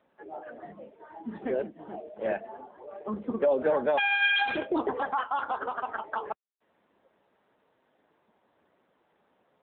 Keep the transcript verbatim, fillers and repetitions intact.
Good? Yeah. Go, go, go.